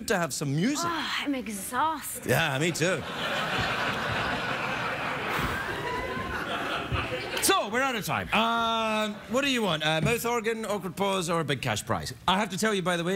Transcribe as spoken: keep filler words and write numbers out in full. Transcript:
to have some music. Oh, I'm exhausted. Yeah, me too. So, we're out of time. Uh, what do you want? Uh, mouth organ, awkward pause, or a big cash prize? I have to tell you, by the way,